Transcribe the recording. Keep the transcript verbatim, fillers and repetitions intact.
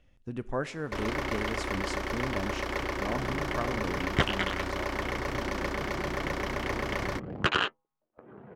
The departure of David Davis from the Supreme Bench in all human probability